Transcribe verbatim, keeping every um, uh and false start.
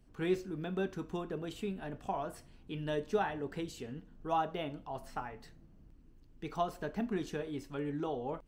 Please remember to put the machine and parts in a dry location rather than outside. Because the temperature is very low,